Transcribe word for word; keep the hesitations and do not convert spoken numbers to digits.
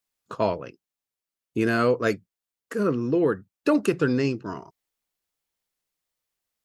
calling. You know, like, good Lord, don't get their name wrong.